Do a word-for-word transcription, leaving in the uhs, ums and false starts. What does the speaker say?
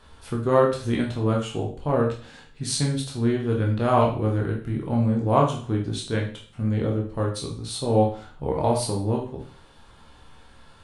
With regard to the intellectual part, he seems to leave it in doubt whether it be only logically distinct from the other parts of the soul, or also local.